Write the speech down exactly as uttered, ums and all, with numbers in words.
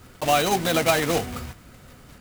आयोग ने लगाई रोक।